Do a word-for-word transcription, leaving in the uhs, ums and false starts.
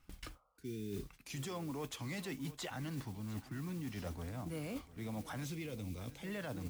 그 규정으로 정해져 있지 않은 부분을 불문율이라고 해요. 네. 우리가 뭐 관습이라든가 판례라든가